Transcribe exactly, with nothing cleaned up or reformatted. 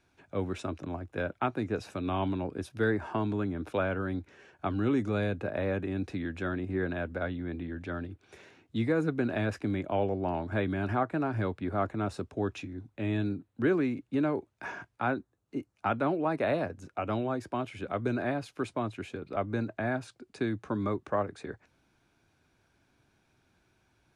over something like that. I think that's phenomenal. It's very humbling and flattering. I'm really glad to add into your journey here and add value into your journey. You guys have been asking me all along, hey man, how can I help you? How can I support you? And really, you know, I I don't like ads. I don't like sponsorship. I've been asked for sponsorships. I've been asked to promote products here.